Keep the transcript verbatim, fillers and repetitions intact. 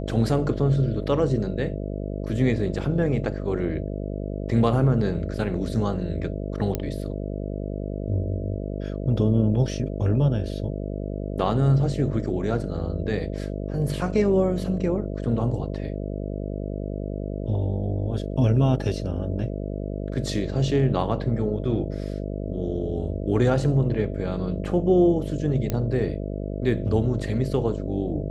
정상급 선수들도 떨어지는데 그 중에서 이제 한 명이 딱 그거를 등반하면은 그 사람이 우승하는 게 그런 것도 있어. 그럼 너는 혹시 얼마나 했어? 나는 사실 그렇게 오래 하진 않았는데 한 사 개월, 삼 개월 그 정도 한 것 같아. 어, 얼마 되진 않았네. 그치. 사실 나 같은 경우도 뭐 오래 하신 분들에 비하면 초보 수준이긴 한데 근데 너무 재밌어가지고